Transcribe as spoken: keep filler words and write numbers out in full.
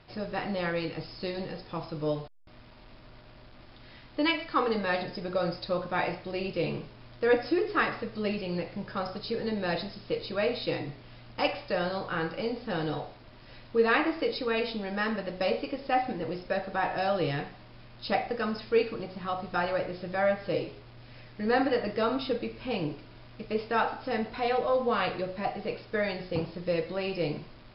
to a veterinarian as soon as possible. The next common emergency we're going to talk about is bleeding. There are two types of bleeding that can constitute an emergency situation, external and internal. With either situation, remember the basic assessment that we spoke about earlier. Check the gums frequently to help evaluate the severity. Remember that the gums should be pink. If they start to turn pale or white, your pet is experiencing severe bleeding.